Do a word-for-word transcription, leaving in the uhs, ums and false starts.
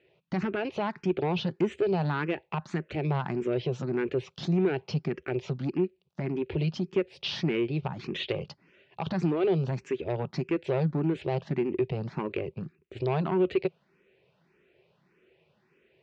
Der Verband sagt, die Branche ist in der Lage, ab September ein solches sogenanntes Klimaticket anzubieten, wenn die Politik jetzt schnell die Weichen stellt. Auch das neunundsechzig Euro Ticket soll bundesweit für den Ö P N V gelten. Das neun Euro Ticket